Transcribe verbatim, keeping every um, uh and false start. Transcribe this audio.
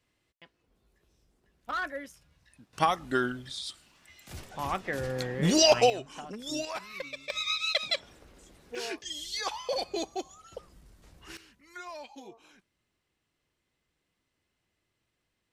Poggers. Poggers. Poggers. Whoa! What? Yo! No!